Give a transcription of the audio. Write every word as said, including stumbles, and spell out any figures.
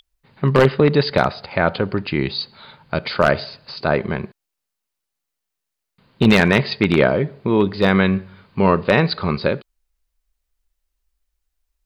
and briefly discussed how to produce a trace statement. In our next video, we will examine more advanced concepts